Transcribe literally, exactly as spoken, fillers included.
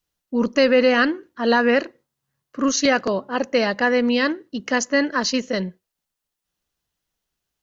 Urte berean, halaber, Prusiako Arte Akademian ikasten hasi zen.